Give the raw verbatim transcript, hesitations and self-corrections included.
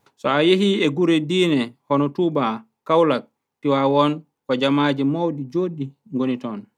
So a yehi e gure diine hono Touba, Kaolack, Tiwawon ko jamaji mawɗi joɗɗi ngoni ton.